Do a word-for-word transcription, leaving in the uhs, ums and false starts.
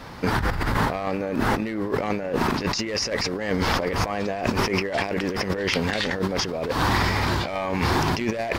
on the new on the, the G S X rim, if I could find that and figure out how to do the conversion. I haven't heard much about it. Um, do that,